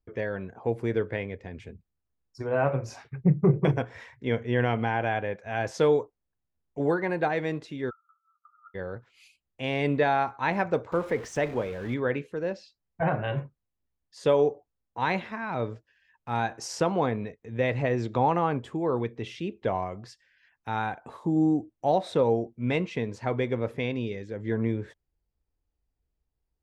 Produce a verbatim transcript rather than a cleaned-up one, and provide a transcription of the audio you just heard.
there, and hopefully they're paying attention. See what happens. you know, you're not mad at it. Uh, so we're going to dive into your here, and uh, I have the perfect segue. Are you ready for this? Yeah, man. So I have uh, someone that has gone on tour with the Sheepdogs, uh, who also mentions how big of a fan he is of your new